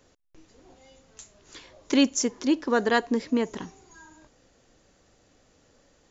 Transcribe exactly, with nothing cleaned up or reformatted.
тридцать три квадратных метра